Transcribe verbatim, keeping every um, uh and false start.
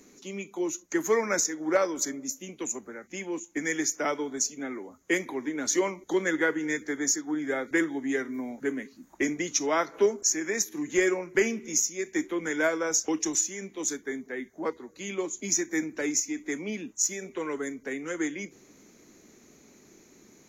químicos que fueron asegurados en distintos operativos en el estado de Sinaloa, en coordinación con el Gabinete de Seguridad del Gobierno de México. En dicho acto se destruyeron veintisiete toneladas, ochocientos setenta y cuatro kilos y setenta y siete mil ciento noventa y nueve litros